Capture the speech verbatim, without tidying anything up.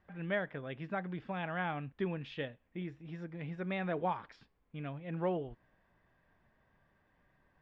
Captain America. Like, he's not gonna be flying around doing shit. He's he's a he's a man that walks, you know, and rolls.